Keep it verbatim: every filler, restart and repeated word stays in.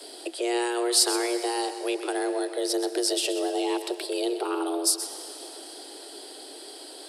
Yeah, we're sorry that we put our workers in a position where they have to pee in bottles.